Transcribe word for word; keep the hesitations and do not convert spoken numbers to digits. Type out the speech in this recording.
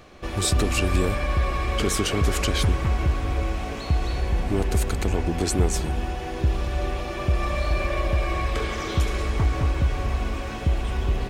Mus dobrze wie, że słyszałem to wcześniej. Ma to w katalogu bez nazwy.